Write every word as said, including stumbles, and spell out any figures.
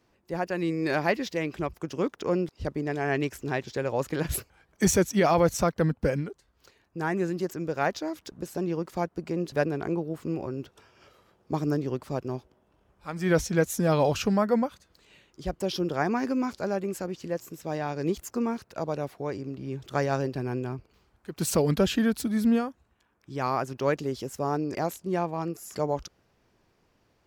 Der hat dann den Haltestellenknopf gedrückt und ich habe ihn dann an der nächsten Haltestelle rausgelassen. Ist jetzt Ihr Arbeitstag damit beendet? Nein, wir sind jetzt in Bereitschaft. Bis dann die Rückfahrt beginnt, werden dann angerufen und machen dann die Rückfahrt noch. Haben Sie das die letzten Jahre auch schon mal gemacht? Ich habe das schon dreimal gemacht, allerdings habe ich die letzten zwei Jahre nichts gemacht, aber davor eben die drei Jahre hintereinander. Gibt es da Unterschiede zu diesem Jahr? Ja, also deutlich. Es waren, im ersten Jahr waren es, glaube ich, auch